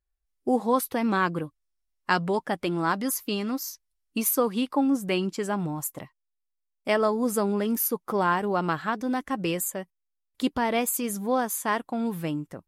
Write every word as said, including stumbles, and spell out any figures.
O rosto é magro, a boca tem lábios finos e sorri com os dentes à mostra. Ela usa um lenço claro amarrado na cabeça que parece esvoaçar com o vento.